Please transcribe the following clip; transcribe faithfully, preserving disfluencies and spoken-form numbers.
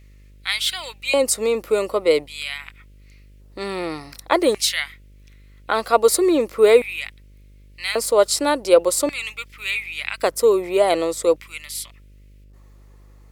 Anhwɛ obi entumi mpue nkɔ baabia. Hmm, adenkyira. Anka bosome mpue awia. Nanso ɔkyena de bosome no bepue awia akata owia e no nso apue no so.